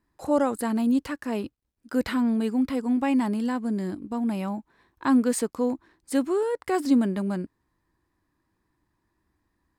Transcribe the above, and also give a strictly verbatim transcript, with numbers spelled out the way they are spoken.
हराव जानायनि थाखाय गोथां मैगं थाइगं बायनानै लाबोनो बावनायाव आं गोसोखौ जोबोद गाज्रि मोनदोंमोन।